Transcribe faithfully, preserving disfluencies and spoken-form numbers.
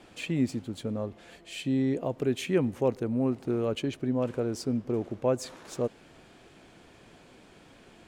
și instituțional. Și apreciem foarte mult acești primari care sunt preocupați să